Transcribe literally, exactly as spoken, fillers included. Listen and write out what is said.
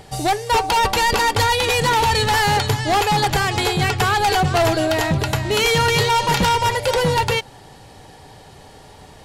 ஒன்ன பார்க்க நான் தாயி தான் வருவேன் உன் மேல தாண்டி என் காதல போடுவேன் நீயும் இல்லாம